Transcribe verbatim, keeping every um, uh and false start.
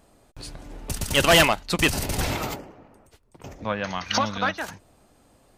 Nie, dwa jama, cupit. Dwa jama. Fosku, dajcie!